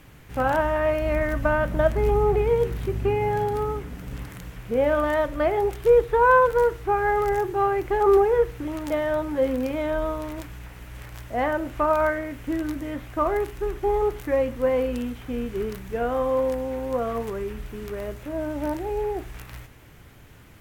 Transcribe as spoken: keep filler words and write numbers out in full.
Fire, but nothing did she kill, till at length she saw the farmer boy come whistling down the hill. And for to discourse with him straightway she did go, away she went to honey.